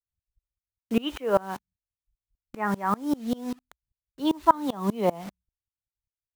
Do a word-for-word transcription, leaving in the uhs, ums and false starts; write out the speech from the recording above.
离者，两阳一阴，阴方阳元。